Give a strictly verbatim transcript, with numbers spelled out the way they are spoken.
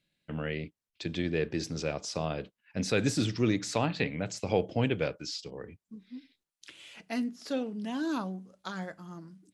memory to do their business outside. And so this is really exciting. That's the whole point about this story. Mm-hmm. And so now our um,